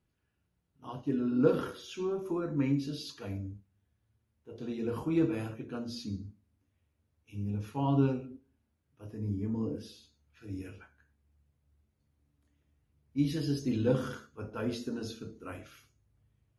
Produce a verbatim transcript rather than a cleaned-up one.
Laat julle lig so voor mense skyn, dat hulle julle goeie werke kan sien, en julle Vader, wat in die hemel is, verheerlik. Jesus is die lig wat duisternis verdryf.